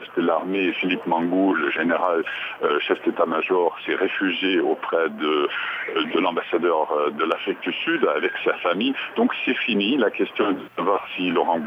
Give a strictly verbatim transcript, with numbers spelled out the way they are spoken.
de l'armée, Philippe Mangou, le général euh, chef d'état-major, s'est réfugié auprès de, de l'ambassadeur de l'Afrique du Sud avec sa famille. Donc c'est fini. La question est de savoir si Laurent